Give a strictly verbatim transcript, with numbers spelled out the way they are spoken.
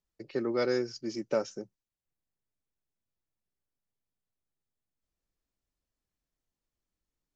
¿Qué lugares visitaste?